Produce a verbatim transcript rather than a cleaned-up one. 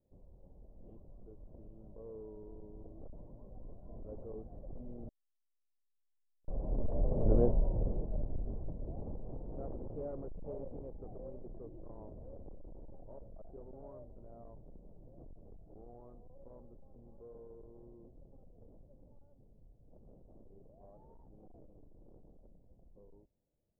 It's the steamboat. Let go steam. Limit. Stop the camera shaking it because the wind is so strong. Oh, I feel the warmth now. Warmth from the steamboat. It's hot at me. Oh.